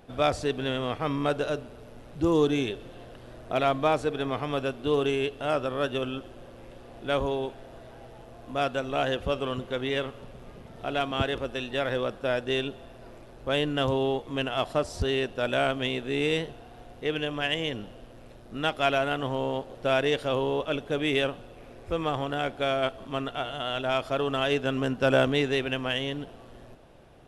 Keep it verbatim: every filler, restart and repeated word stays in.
अब्बास इब्न मोहम्मद अद्दूरी अल-अब्बास इब्न मोहम्मद अद्दूरी हाज़ा रजुल लहू बादल्लाहि फ़ज़्लुन कबीर अला मारिफ़तिल जर्ह व तादील फ़इन्नहु मिन अख़स्सि तलामीज़ी इब्न मईन नक़ल अन्हु तारीख़हु अल-कबीर ثم هناك من الآخرون أيضا من تلاميذ ابن معين